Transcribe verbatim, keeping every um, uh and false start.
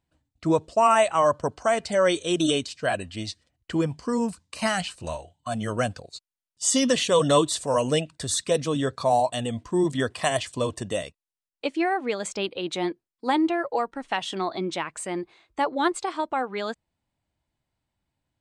to apply our proprietary eighty-eight strategies to improve cash flow on your rentals. See the show notes for a link to schedule your call and improve your cash flow today. If you're a real estate agent, lender, or professional in Jackson that wants to help our real estate